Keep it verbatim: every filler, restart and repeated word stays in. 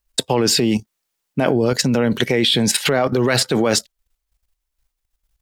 policy networks and their implications throughout the rest of West